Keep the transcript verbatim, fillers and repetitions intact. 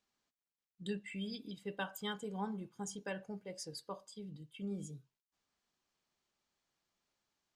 Depuis, il fait partie intégrante du principal complexe sportif de Tunisie.